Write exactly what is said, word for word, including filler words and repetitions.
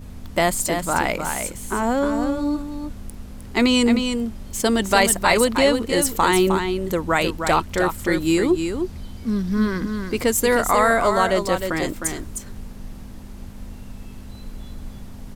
Best, Best advice. advice. Oh. I mean, I mean, some advice, some advice I would give, I would give is find, find the right, the right doctor, doctor for you. For you. Mm-hmm. Because there because are, there are a lot of different, different